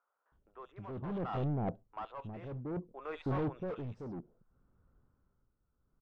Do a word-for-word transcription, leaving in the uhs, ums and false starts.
দধিমঠৰ নাট মাধৱদেৱ ঊনৈছশ ঊনচল্লিছ।